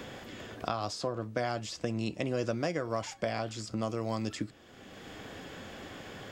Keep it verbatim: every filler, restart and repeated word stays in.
uh, sort of badge thingy. Anyway, the Mega Rush badge is another one that you